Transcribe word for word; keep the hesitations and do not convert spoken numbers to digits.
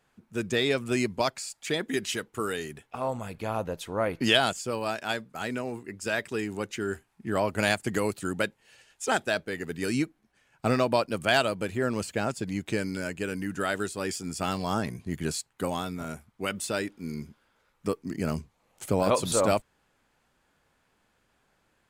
the day of the Bucks championship parade. Oh my God, that's right. Yeah, so I I, I know exactly what you're you're all going to have to go through, but it's not that big of a deal. You, I don't know about Nevada, but here in Wisconsin, you can uh, get a new driver's license online. You can just go on the website and the, you know fill out some so. stuff.